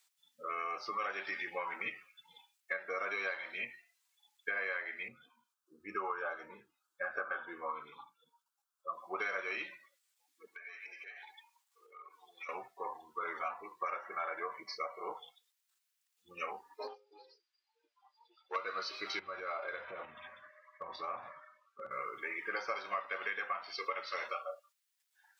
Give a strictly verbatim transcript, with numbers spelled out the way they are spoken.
sunu rajo T V moo ngi nii et rajo yaa ngi nii télé yaa ngi nii vidéo yaa ngi nii internet bi moo ngi nii donc bu dee rajo yi da ngay cliquer ñëw comme par exemple Farafina rajo Fixa Pro mu ñëw boo demee si Futurs Médias R F M comme ça léegi téléchargement bi tamit day dépendre si sa connexion internet